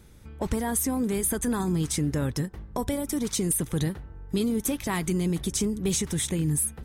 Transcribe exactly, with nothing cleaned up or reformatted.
Operasyon ve satın alma için dördü, operatör için sıfırı, menüyü tekrar dinlemek için beşi tuşlayınız.